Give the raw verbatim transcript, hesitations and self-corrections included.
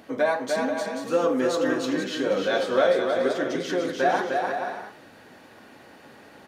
Back to the Mister G Show. That's right. Mister G Show's back.